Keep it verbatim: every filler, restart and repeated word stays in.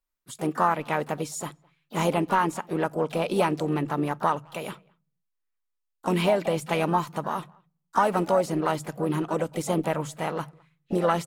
Musten kaarikäytävissä ja heidän päänsä yllä kulkee iän tummentamia palkkeja. On helteistä ja mahtavaa, aivan toisenlaista kuin hän odotti sen perusteella, millaista